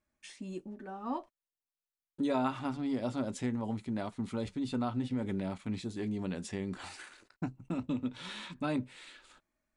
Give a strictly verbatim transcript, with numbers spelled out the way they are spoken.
Skiurlaub. Ja, lass mich erstmal erzählen, warum ich genervt bin. Vielleicht bin ich danach nicht mehr genervt, wenn ich das irgendjemandem erzählen kann. Nein,